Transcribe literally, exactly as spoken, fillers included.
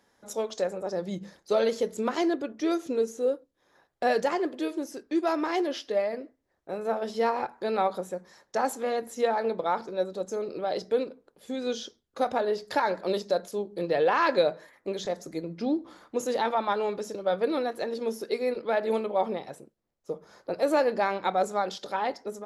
zurückstellst, dann sagt er, wie, soll ich jetzt meine Bedürfnisse, äh, deine Bedürfnisse über meine stellen? Dann sage ich, ja, genau, Christian, das wäre jetzt hier angebracht in der Situation, weil ich bin physisch, körperlich krank und nicht dazu in der Lage, in Geschäft zu gehen. Du musst dich einfach mal nur ein bisschen überwinden und letztendlich musst du eh gehen, weil die Hunde brauchen ja Essen. So, dann ist er gegangen, aber es war ein Streit, das war